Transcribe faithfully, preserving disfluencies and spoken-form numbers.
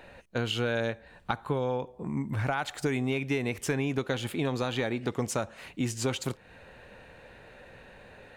že ako hráč, ktorý niekde je nechcený, dokáže v inom zažiariť, dokonca ísť zo štvrt